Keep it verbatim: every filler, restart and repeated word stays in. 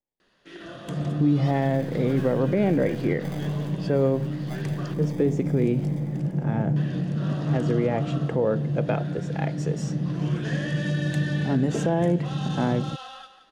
we have a rubber band right here. So this basically uh, has a reaction torque about this axis. On this side, I've